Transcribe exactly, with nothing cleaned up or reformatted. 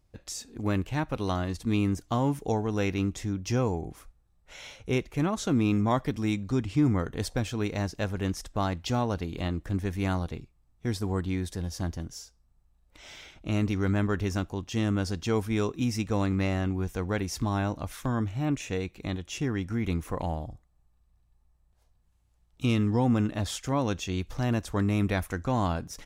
when capitalized, means of or relating to Jove. It can also mean markedly good-humored, especially as evidenced by jollity and conviviality. Here's the word used in a sentence. Andy remembered his Uncle Jim as a jovial, easygoing man with a ready smile, a firm handshake, and a cheery greeting for all. In Roman astrology, planets were named after gods,